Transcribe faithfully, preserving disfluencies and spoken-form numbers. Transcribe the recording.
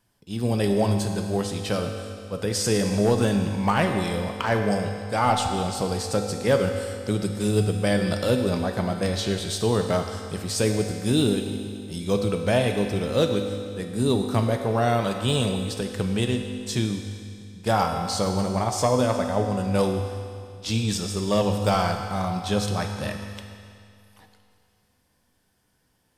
even when they wanted to divorce each other. But they said, more than my will, I want God's will. And so they stuck together through the good, the bad, and the ugly. And like how my dad shares his story about, if you stay with the good, and you go through the bad, go through the ugly, the good will come back around again when you stay committed to God. And so when, when I saw that, I was like, I want to know Jesus, the love of God, um, just like that.